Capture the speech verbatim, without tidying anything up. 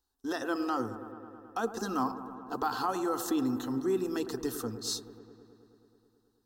Let them know. Opening up about how you are feeling can really make a difference.